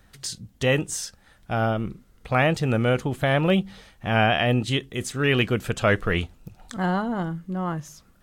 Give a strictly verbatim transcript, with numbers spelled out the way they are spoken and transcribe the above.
dense um, plant in the myrtle family, uh, and you, it's really good for topiary. Ah, nice.